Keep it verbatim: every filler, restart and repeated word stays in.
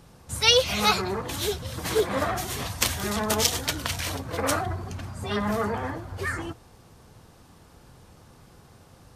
Say happy. Say, say.